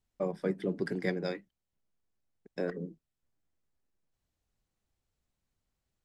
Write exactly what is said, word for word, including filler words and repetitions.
اه فايت كلاب كان جامد أوي. آه،